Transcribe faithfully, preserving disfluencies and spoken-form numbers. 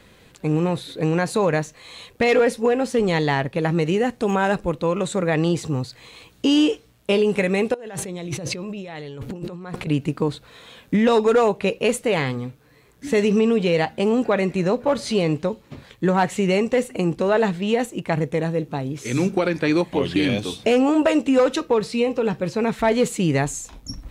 en, unos, en unas horas, pero es bueno señalar que las medidas tomadas por todos los organismos y el incremento de la señalización vial en los puntos más críticos logró que este año se disminuyera en un cuarenta y dos por ciento los accidentes en todas las vías y carreteras del país. En un cuarenta y dos por ciento. En un veintiocho por ciento las personas fallecidas